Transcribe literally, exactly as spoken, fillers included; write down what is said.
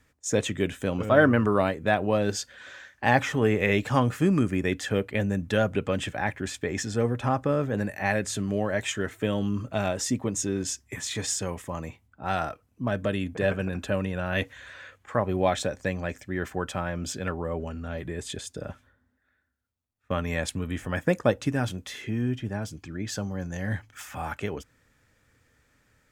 Such a good film. If uh, I remember right, that was actually a kung fu movie they took and then dubbed a bunch of actors' faces over top of, and then added some more extra film uh, sequences. It's just so funny. Uh, my buddy Devin and Tony and I probably watched that thing like three or four times in a row one night. It's just a funny ass movie from I think like two thousand two, two thousand three, somewhere in there. Fuck, it was.